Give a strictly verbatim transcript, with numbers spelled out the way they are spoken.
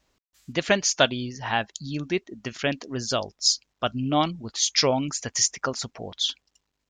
Different studies have yielded different results, but none with strong statistical support.